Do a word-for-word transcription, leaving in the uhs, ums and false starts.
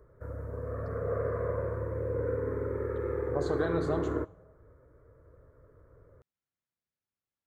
Hast du gerne Sandspiel?